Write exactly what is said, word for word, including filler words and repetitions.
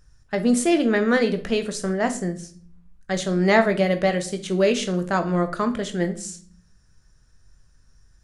I've been saving my money to pay for some lessons. I shall never get a better situation without more accomplishments.